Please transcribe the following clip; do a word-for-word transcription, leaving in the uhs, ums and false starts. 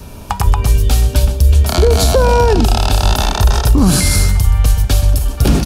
Lütfen.